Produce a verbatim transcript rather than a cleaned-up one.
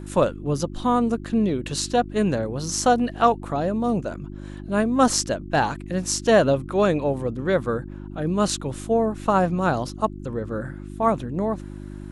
foot was upon the canoe to step in there was a sudden outcry among them, and I must step back, and instead of going over the river, I must go four or five miles up the river, farther north.